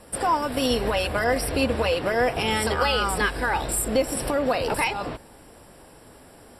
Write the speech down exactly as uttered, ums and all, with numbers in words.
It's called the Waver, Speed Waver. And so waves, um, not curls. This is for waves. Okay. So